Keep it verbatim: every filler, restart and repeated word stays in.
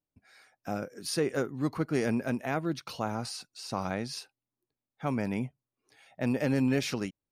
Uh, say uh, real quickly, an, an average class size, how many? And and initially,